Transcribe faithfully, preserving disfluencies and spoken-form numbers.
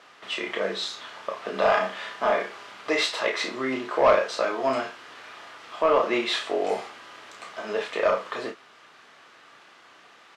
Tube goes up and down. Now this takes it really quiet, so we want to highlight these four and lift it up because it